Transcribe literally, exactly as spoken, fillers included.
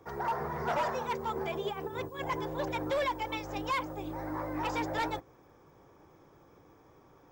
No digas tonterías, recuerda que fuiste tú la que me enseñaste. Es extraño